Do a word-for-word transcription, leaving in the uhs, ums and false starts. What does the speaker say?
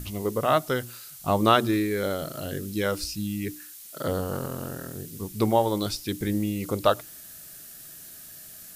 можна вибирати, а в Наді є всі домовленості, прямі контакти.